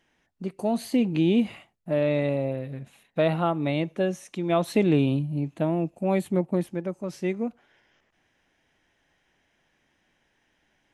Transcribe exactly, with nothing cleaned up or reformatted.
de conseguir eh, ferramentas que me auxiliem. Então, com esse meu conhecimento, eu consigo.